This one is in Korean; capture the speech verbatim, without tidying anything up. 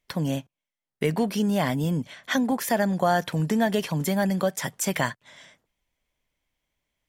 통해 외국인이 아닌 한국 사람과 동등하게 경쟁하는 것 자체가